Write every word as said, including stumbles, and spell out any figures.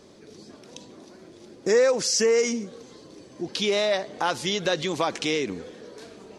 Eu sei o que é a vida de um vaqueiro.